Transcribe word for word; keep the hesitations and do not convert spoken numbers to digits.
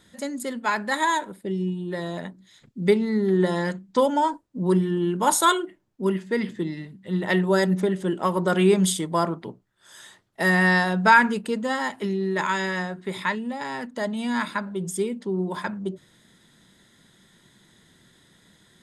تنزل بعدها في ال... بالثومة والبصل والفلفل الألوان، فلفل أخضر يمشي برضو. آه بعد كده الع- في حلة تانية حبة زيت وحبة